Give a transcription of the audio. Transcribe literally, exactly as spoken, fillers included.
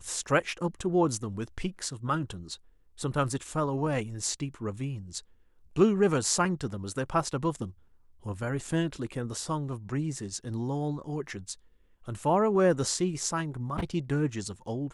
stretched up towards them with peaks of mountains. Sometimes it fell away in steep ravines. Blue rivers sang to them as they passed above them, or very faintly came the song of breezes in lone orchards, and far away the sea sang mighty dirges of old